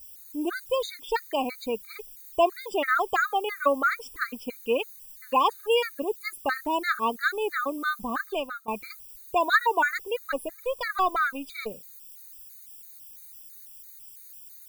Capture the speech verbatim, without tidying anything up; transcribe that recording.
નૃત્ય શિક્ષક કહે છે કે તમે જણાવતા મને રોમાંચ થાય છે કે રાષ્ટ્રીય નૃત્ય સ્પર્ધાના આગામી રાઉન્ડમાં ભાગ લેવા માટે તમારા બાળકની પસંદગી કરવામાં આવી છે.